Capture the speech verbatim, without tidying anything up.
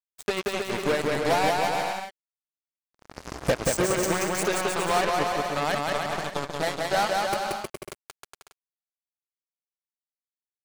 Wednesday,